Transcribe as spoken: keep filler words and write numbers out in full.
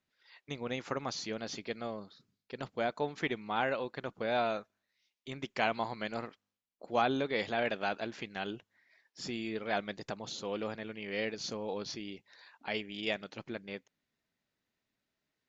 ninguna información así que nos, que nos pueda confirmar o que nos pueda indicar más o menos cuál lo que es la verdad al final, si realmente estamos solos en el universo o si hay vida en otros planetas.